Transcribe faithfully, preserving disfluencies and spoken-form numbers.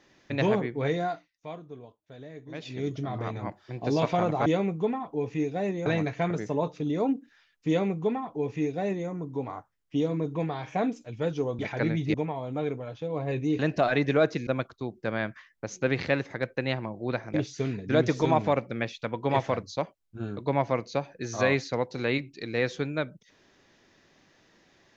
من يا الظهر، حبيبي؟ وهي فرض الوقت، فلا يجوز أن ماشي، يجمع ما بينهما. ما انت الله صح، انا فرض على يوم الجمعة وفي غير يوم علينا خمس حبيبي. صلوات في اليوم، في يوم الجمعة وفي غير يوم الجمعة. في يوم الجمعة خمس، الفجر والضحى نتكلم حبيبي، دي فيها الجمعة والمغرب والعشاء، وهذه اللي انت قاريه دلوقتي اللي ده مكتوب تمام، بس ده بيخالف حاجات تانية موجودة احنا مش سنة، دي دلوقتي. مش الجمعة سنة. فرض ماشي، طب الجمعة فرض افهم. صح؟ مم. الجمعة فرض صح، ازاي اه صلاة العيد اللي هي سنة